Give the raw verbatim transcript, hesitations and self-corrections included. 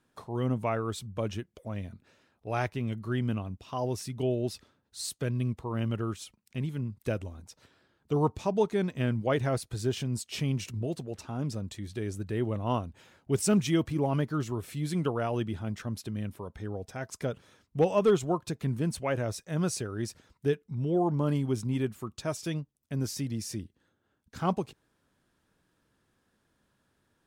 coronavirus budget plan, lacking agreement on policy goals, spending parameters, and even deadlines. The Republican and White House positions changed multiple times on Tuesday as the day went on, with some G O P lawmakers refusing to rally behind Trump's demand for a payroll tax cut, while others worked to convince White House emissaries that more money was needed for testing and the C D C. Complicated.